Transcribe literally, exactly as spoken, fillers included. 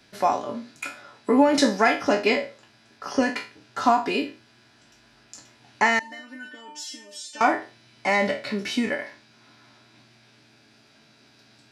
follow. We're going to right click it, click copy, and then we're going to go to start and computer.